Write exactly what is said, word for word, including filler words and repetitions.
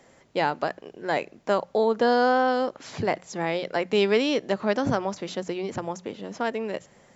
Yeah, but like the older flats right like they really the corridors are more spacious the units are more spacious so I think that's